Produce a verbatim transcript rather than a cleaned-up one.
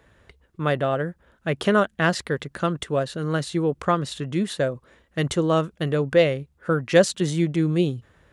My daughter, I cannot ask her to come to us unless you will promise to do so, and to love and obey her just as you do me."